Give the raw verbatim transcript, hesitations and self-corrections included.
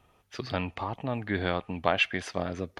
Zu seinen Partnern gehörten beispielsweise